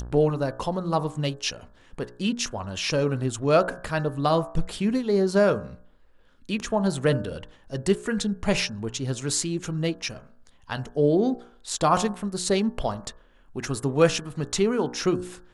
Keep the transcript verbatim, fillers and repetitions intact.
born of their common love of nature, but each one has shown in his work a kind of love peculiarly his own. Each one has rendered a different impression which he has received from nature, and all, starting from the same point, which was the worship of material truth,